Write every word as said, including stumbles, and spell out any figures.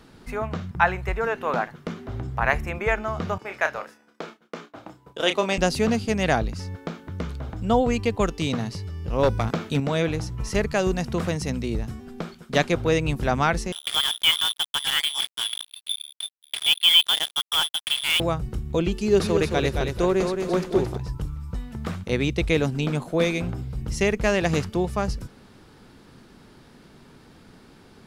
Al interior de tu hogar para este invierno dos mil catorce. Recomendaciones generales. No ubique cortinas, ropa y muebles cerca de una estufa encendida, ya que pueden inflamarse agua o líquidos sobre calefactores o estufas. Evite que los niños jueguen cerca de las estufas